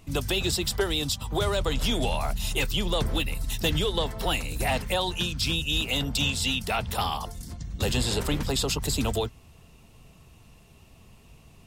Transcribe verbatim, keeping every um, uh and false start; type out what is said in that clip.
The Vegas experience wherever you are. If you love winning, then you'll love playing at L E G E N D Z dot com. Legends is a free-to-play social casino void.